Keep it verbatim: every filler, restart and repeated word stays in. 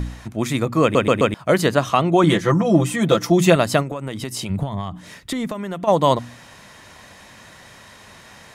不是一个个例，而且在韩国也是陆续的出现了相关的一些情况啊。这一方面的报道呢